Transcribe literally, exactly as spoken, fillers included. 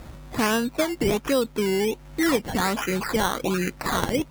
曾分别就读日侨学校与台